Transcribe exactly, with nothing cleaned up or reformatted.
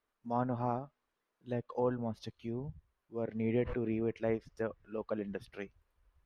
Manoha, like old Montesquieu, were needed to revitalize the local industry.